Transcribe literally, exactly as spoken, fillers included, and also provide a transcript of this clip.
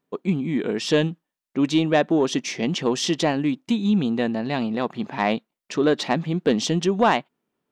孕育而生。如今 Red Bull 是全球市占率第一名的能量饮料品牌，除了产品本身之外，